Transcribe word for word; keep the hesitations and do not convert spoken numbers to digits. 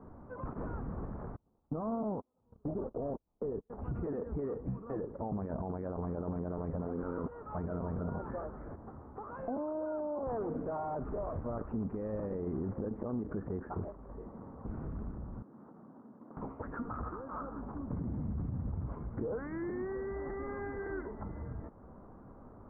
No! Oh, hit it. Hit it, hit it, hit it. Oh my god, oh my god, oh my god, oh my god, oh my god, oh my god, oh my god, oh my god, oh my god. Oh, that's fucking gay. It's, it's only protection. Gay!